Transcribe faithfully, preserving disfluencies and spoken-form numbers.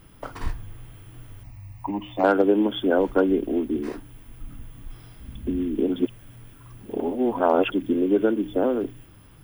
Cruzar demasiado calle última. Y el oh, a ver, que tiene que realizar